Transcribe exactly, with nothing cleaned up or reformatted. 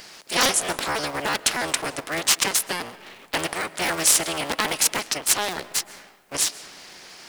The eyes in the parlor were not turned toward the bridge just then, and the group there was sitting in unexpected silence. Was